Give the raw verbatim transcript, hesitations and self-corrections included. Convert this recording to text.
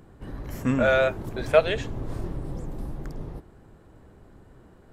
Hm. Äh, bist du fertig?